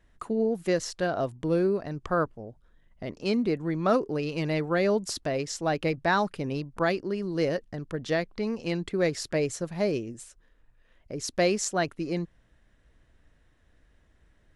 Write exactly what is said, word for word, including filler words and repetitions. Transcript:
cool vista of blue and purple, and ended remotely in a railed space like a balcony brightly lit and projecting into a space of haze, a space like the in